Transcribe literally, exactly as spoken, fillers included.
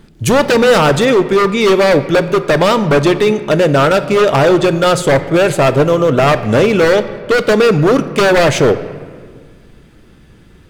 જો તમે આજે ઉપયોગી એવા ઉપલબ્ધ તમામ બજેટિંગ અને નાણાકીય આયોજનના સોફ્ટવેર સાધનોનો લાભ નહીં લો તો તમે મૂર્ખ કહેવાશો.